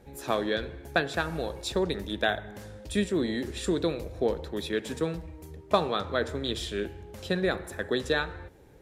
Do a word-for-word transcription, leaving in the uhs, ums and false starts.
草原、半沙漠、丘陵地带，居住于树洞或土穴之中。傍晚外出觅食，天亮才归家。